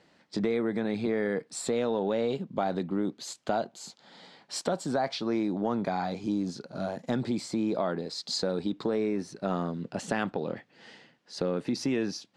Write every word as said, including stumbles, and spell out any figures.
Today we're going to hear Sail Away by the group Stutz. Stutz is actually one guy. He's an M P C artist, so he plays um, a sampler. So if you see his